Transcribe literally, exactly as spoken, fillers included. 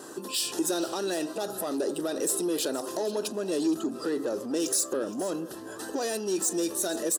is an online platform that gives an estimation of how much money a YouTube creators makes per month. Koyanix makes an estimation